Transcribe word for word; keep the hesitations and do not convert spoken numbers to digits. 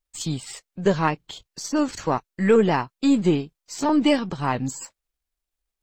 six. Drac, sauve-toi, Lola, idée, Sander Brahms.